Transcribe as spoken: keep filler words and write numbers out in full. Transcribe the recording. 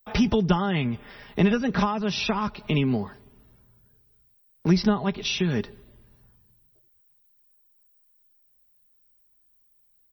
people dying, and it doesn't cause us shock anymore. At least not like it should.